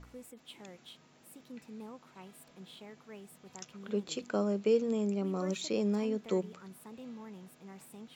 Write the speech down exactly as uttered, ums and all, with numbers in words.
включи колыбельные для малышей на ютуб